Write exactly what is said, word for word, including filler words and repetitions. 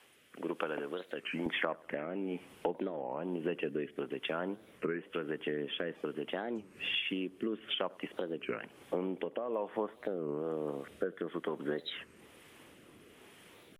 Grupele de vârstă cinci șapte ani, opt nouă ani, zece doisprezece ani, treisprezece șaisprezece ani și plus șaptesprezece ani. În total au fost uh, peste o sută optzeci.